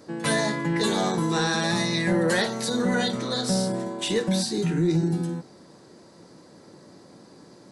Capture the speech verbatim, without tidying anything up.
Back in all my wrecked and reckless gypsy dreams.